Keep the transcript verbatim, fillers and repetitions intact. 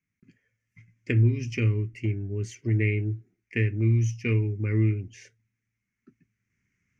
The Moose Jaw team was renamed the Moose Jaw Maroons.